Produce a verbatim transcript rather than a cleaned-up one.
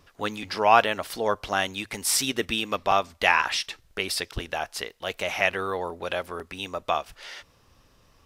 When you draw it in a floor plan, you can see the beam above dashed. Basically, that's it, like a header or whatever, a beam above.